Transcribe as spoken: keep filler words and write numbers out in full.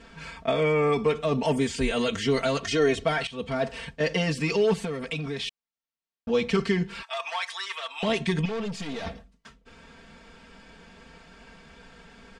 Uh, but um, obviously a, luxur- a luxurious bachelor pad, uh, is the author of English Boy Cuckoo, uh, Mike Lever. Mike, good morning to you.